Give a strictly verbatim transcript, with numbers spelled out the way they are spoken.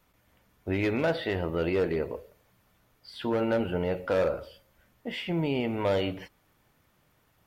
D yemma-s ihder yal iḍ, s wanna amzun yeqqar-as: Acimi yemma i d-tettruḍ?